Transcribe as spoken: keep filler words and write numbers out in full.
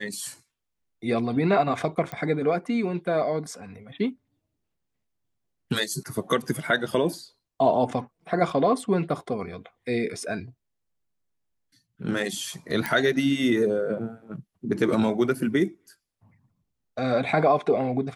ماشي. يلا بينا، انا هفكر في حاجة دلوقتي وانت اقعد اسألني. ماشي. ماشي، انت فكرت في الحاجة خلاص؟ اه اه فكر في حاجة خلاص وانت اختار. يلا ايه اسألني. ماشي، الحاجة دي آه، بتبقى موجودة في البيت؟ آه الحاجة اه بتبقى موجودة